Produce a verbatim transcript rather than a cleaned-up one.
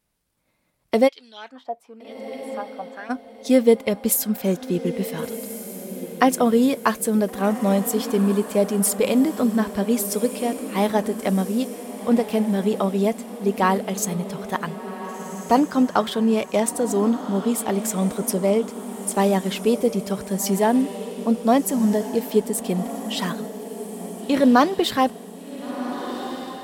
Er wird im Norden stationiert in Saint-Quentin. Hier wird er bis zum Feldwebel befördert. Als Henri achtzehnhundertdreiundneunzig den Militärdienst beendet und nach Paris zurückkehrt, heiratet er Marie und erkennt Marie Henriette legal als seine Tochter an. Dann kommt auch schon ihr erster Sohn Maurice Alexandre zur Welt, zwei Jahre später die Tochter Suzanne und neunzehnhundert ihr viertes Kind Charles. Ihren Mann beschreibt